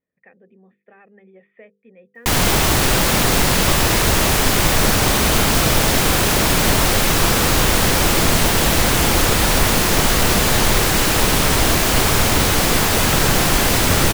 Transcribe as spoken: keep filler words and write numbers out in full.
cercando di mostrarne gli effetti nei tanti